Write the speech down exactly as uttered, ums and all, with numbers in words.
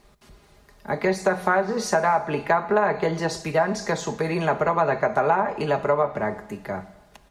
Aquesta fase serà aplicable a aquells aspirants que superin la prova de català i la prova pràctica.